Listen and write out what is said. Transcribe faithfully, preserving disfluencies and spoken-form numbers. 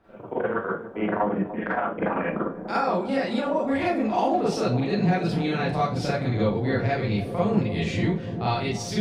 Oh, yeah, you know what, we're having all of a sudden, we didn't have this when you and I talked a second ago, but we are having a phone issue. Uh, it's